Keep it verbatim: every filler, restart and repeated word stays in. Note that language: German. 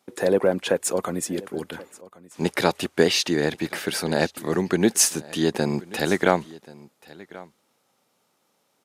Telegram-Chats organisiert wurden. Nicht gerade die beste Werbung für so eine App. Warum benutzt die denn Telegram?